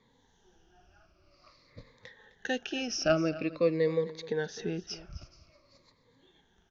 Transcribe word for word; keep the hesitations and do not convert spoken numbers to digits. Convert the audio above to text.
какие самые прикольные мультики на свете